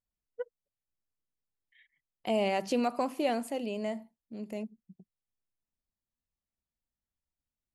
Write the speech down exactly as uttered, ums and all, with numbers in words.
É, tinha uma confiança ali, né? Não tem.